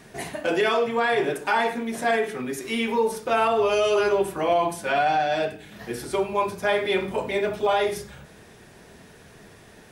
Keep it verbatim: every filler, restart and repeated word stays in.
And the only way that I can be saved from this evil spell, the little frog said, is for someone to take me and put me in a place